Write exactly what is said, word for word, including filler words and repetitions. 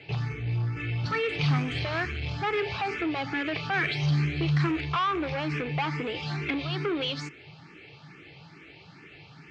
Please, kind sir, let him pray for my brother first. We've come all the way from Bethany, and we believe